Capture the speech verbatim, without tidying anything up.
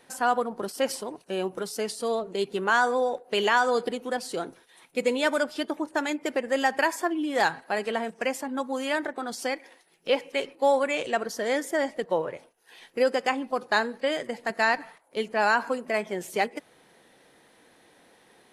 Pasaba por un proceso, eh, un proceso de quemado, pelado o trituración, que tenía por objeto justamente perder la trazabilidad para que las empresas no pudieran reconocer este cobre, la procedencia de este cobre. Creo que acá es importante destacar el trabajo interagencial que